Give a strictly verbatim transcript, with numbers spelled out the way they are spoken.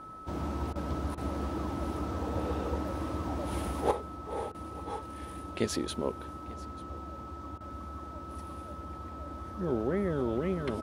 Can't see you smoke.